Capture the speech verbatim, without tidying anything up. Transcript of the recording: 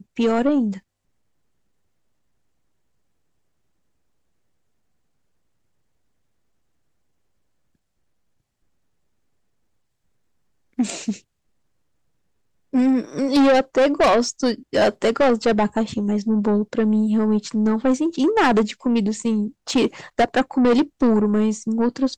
Pior ainda. Hum, E eu até gosto, eu até gosto de abacaxi, mas no bolo pra mim realmente não faz sentido em nada de comida assim. ti- Dá pra comer ele puro, mas em outras